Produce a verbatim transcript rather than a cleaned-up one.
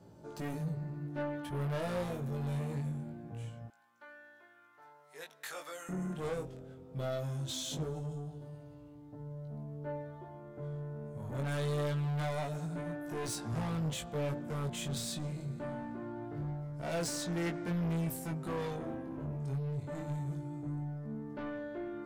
into an avalanche, it covered up my soul. When I am not this hunchback that you see, I sleep beneath the golden hill.